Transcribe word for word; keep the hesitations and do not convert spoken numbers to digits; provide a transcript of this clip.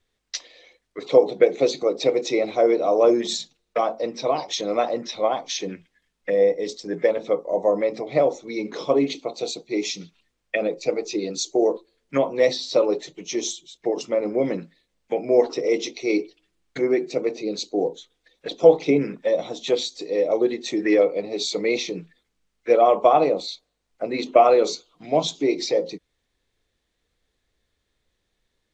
we've talked about physical activity and how it allows that interaction, and that interaction uh, is to the benefit of our mental health. We encourage participation in activity in sport, not necessarily to produce sportsmen and women, but more to educate through activity in sports. As Paul Kane uh, has just uh, alluded to there in his summation, there are barriers, and these barriers must be accepted.